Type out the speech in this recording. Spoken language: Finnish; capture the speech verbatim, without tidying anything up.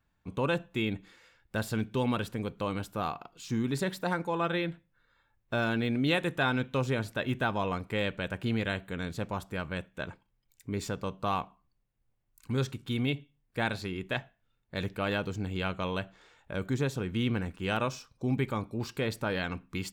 todettiin tässä nyt tuomaristen toimesta syylliseksi tähän kolariin, niin mietitään nyt tosiaan sitä Itävallan G P:tä, Kimi Räikkönen, Sebastian Vettel, missä tota, myöskin Kimi kärsi itse, eli ajautui sinne hiekalle. Kyseessä oli viimeinen kierros, kumpikaan kuskeista ei jäänyt